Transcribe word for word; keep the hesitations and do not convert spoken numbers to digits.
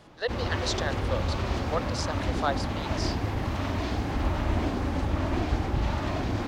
Let me understand first what the sacrifice means.